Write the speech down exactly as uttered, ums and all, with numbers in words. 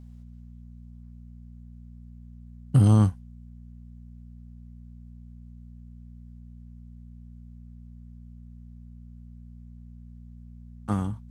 Ờ. Ờ.